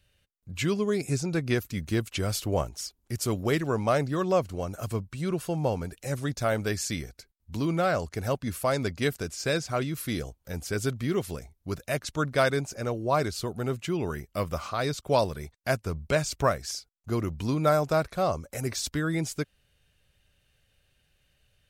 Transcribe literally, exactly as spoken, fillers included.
Jewelry isn't a gift you give just once. It's a way to remind your loved one of a beautiful moment every time they see it. Blue Nile can help you find the gift that says how you feel and says it beautifully, with expert guidance and a wide assortment of jewelry of the highest quality at the best price. Go to Blue Nile dot com and experience the